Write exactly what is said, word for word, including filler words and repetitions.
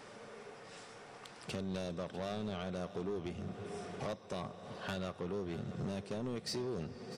كلا بران على قلوبهم، غطى على قلوبهم ما كانوا يكسبون.